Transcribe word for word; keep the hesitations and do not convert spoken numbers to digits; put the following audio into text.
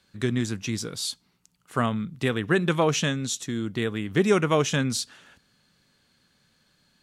good news of Jesus. From daily written devotions to daily video devotions,